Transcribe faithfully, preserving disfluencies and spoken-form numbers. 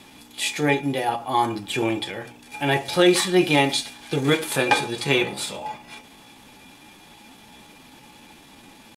straightened out on the jointer, and I place it against the rip fence of the table saw.